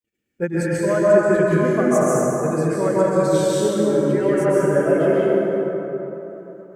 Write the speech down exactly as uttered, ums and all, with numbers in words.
that is trying to, to keep us, that is trying to destroy the joy of the relationship.